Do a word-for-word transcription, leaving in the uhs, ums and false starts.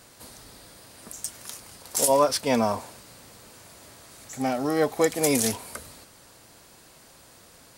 Pull all that skin off. Come out real quick and easy.